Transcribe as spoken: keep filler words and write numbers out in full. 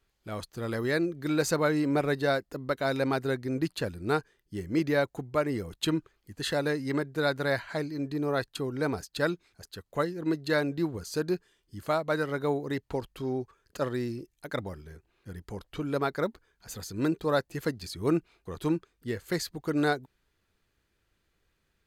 ለአውስትራሊያውያን ግለሰባዊ መረጃ ጥበቃ ለማድረግ እንዲቻልና የሚዲያ ኩባንያዎችም የተሻለ የመደራደሪያ ኃይል እንዲኖራቸው ለማስቻል አስቸኳይ እርምጃ እንዲወሰድ ይፋ ባደረገው ሪፖርቱ ጥሪ አቅርቧል። ሪፖርቱን ለማቅረብ አስራ ስምንት ወራት የፈጀ ሲሆን ትኩረቱም የፌስቡክና